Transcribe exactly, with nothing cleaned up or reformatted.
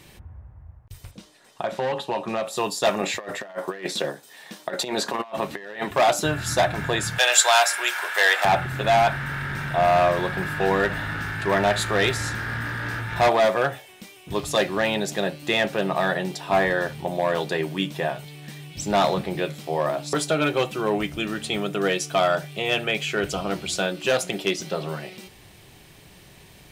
Hi folks, welcome to episode seven of Short Track Racer. Our team is coming off a very impressive second place finish last week. We're very happy for that. Uh, we're looking forward to our next race. However, looks like rain is going to dampen our entire Memorial Day weekend. It's not looking good for us. We're still going to go through our weekly routine with the race car and make sure it's one hundred percent just in case it doesn't rain.